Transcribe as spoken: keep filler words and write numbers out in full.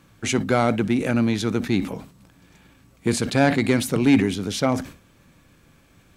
worship God to be enemies of the people. Its attack against the leaders of the South